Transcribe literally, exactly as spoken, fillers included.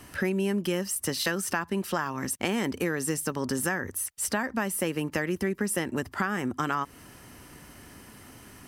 premium gifts to show-stopping flowers, and irresistible desserts. Start by saving thirty-three percent with Prime on all...